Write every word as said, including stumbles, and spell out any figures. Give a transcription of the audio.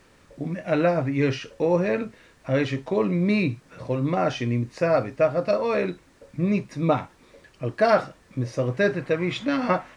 ומעליו יש אוהל, הרי שכל מי וכל מה שנמצא בתחת האוהל נטמע. על כך מסרטטת המשנה